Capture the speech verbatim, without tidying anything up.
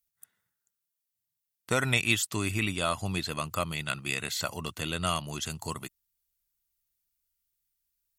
Törni istui hiljaa humisevan kaminan vieressä odotellen aamuisen korvi.